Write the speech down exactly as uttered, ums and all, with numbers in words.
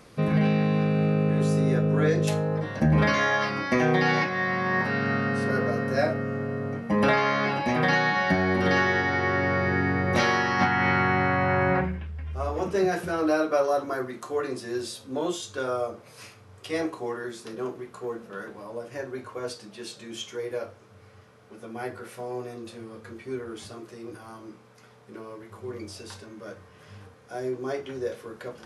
Here's the uh, bridge. Sorry about that. Uh, one thing I found out about a lot of my recordings is most uh, camcorders, they don't record very well. I've had requests to just do straight up with a microphone into a computer or something, um, you know, a recording system, but I might do that for a couple